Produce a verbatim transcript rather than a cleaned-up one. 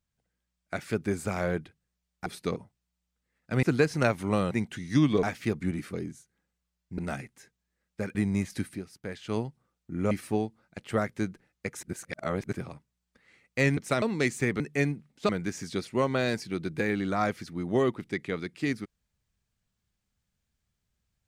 I feel desired of store. I mean, the lesson I've learned, I think to you, Lord, I feel beautiful is night. That it needs to feel special, loveful, attracted, et cetera. And some may say, but and some, and this is just romance, you know, the daily life is we work, we take care of the kids.